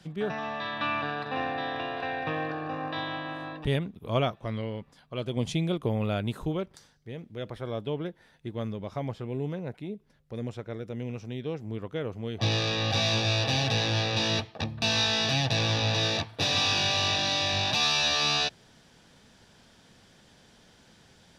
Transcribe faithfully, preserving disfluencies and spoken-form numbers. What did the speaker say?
Limpio. Bien, ahora cuando ahora tengo un single con la Nick Hubert. Bien, voy a pasarla a doble y cuando bajamos el volumen aquí podemos sacarle también unos sonidos muy rockeros, muy...